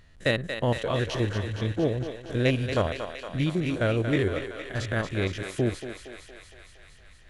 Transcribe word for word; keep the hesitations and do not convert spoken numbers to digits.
Then, after other children had been born, the lady died, leaving the Earl a widower at about the age of forty.